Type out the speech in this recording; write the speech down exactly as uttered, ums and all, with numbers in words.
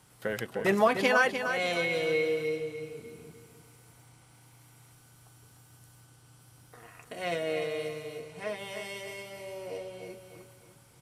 Perfect, perfect. Then why can't I? Can't I? Hey. Hey. Hey.